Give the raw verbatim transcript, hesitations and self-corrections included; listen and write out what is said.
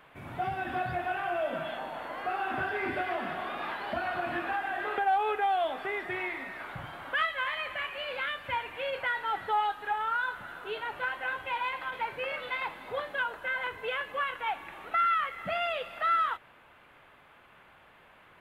¿Todo está preparado? ¿Todo está listo? Para presentar al número uno, Titi. Bueno, él está aquí ya cerquita a nosotros. Y nosotros queremos decirle junto a ustedes bien fuerte, ¡Machito!